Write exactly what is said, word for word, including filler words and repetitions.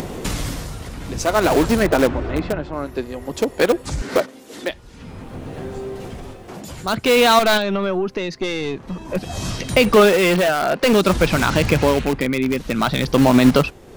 Le sacan la Ultimate Teleportation, eso no lo he entendido mucho, pero bueno, bien. Más que ahora no me guste es que tengo, o sea, tengo otros personajes que juego porque me divierten más en estos momentos.